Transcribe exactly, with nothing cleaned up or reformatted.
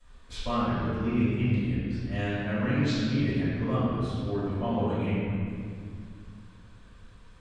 spotted with leading Indians and arranged a meeting at Columbus for the following April.